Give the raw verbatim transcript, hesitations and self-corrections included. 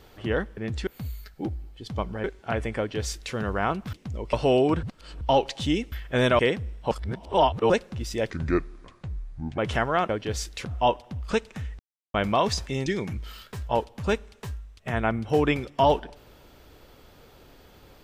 here, get into it. Ooh, just bump right. I think I'll just turn around. Okay. Hold Alt key, and then okay, hold, oh, click. You see, I can get my camera out. I'll just turn Alt click my mouse in zoom. Alt click, and I'm holding Alt